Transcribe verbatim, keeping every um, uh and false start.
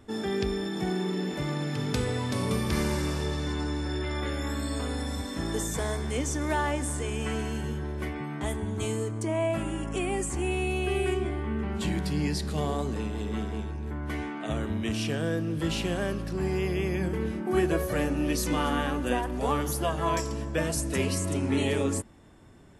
The sun is rising, a new day is here. Duty is calling, our mission, vision clear. With a friendly smile that warms the heart, best tasting meals.